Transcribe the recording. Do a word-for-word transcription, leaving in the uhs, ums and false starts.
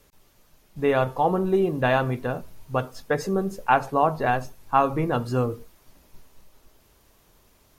They are commonly in diameter, but specimens as large as have been observed.